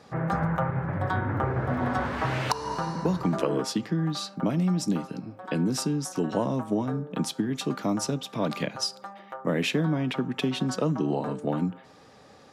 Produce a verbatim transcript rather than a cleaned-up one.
Welcome, fellow seekers. My name is Nathan, and this is the Law of One and Spiritual Concepts podcast, where I share my interpretations of the Law of One